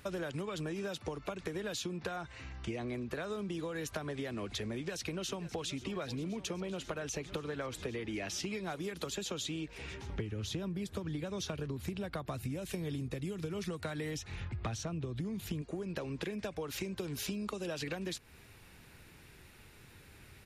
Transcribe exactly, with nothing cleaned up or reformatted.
de las nuevas medidas por parte de la Xunta que han entrado en vigor esta medianoche. Medidas que no son positivas ni mucho menos para el sector de la hostelería. Siguen abiertos, eso sí, pero se han visto obligados a reducir la capacidad en el interior de los locales, pasando de un cincuenta a un treinta por ciento en cinco de las grandes